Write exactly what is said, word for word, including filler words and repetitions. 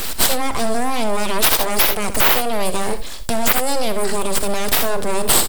She wrote alluring letters to us about the scenery there. It was in the neighborhood of the natural bridge.